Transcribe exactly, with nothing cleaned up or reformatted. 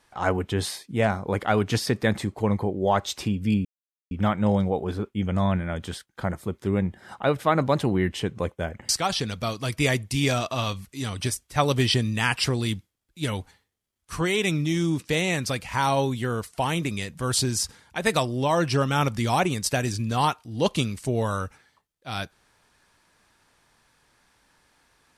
I would just, yeah, like I would just sit down to quote unquote watch T V, not knowing what was even on, and I would just kind of flip through, and I would find a bunch of weird shit like that. Discussion about like the idea of, you know, just television naturally, you know, creating new fans, like how you're finding it versus I think a larger amount of the audience that is not looking for uh